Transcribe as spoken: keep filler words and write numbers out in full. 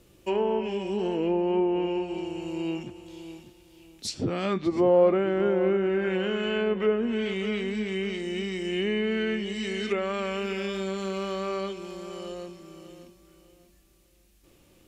صد باره بمیرم